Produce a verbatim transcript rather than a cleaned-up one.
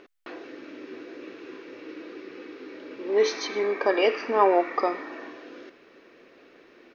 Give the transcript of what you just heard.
властелин колец на окко